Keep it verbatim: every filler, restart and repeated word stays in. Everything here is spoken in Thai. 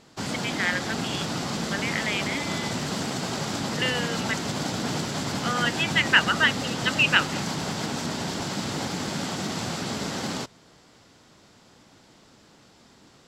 ใช่ไหมคะแล้วก็มีเขาเรียกอะไรนะลืมมันเออที่เป็นแบบว่าบางทีก็มีแบบ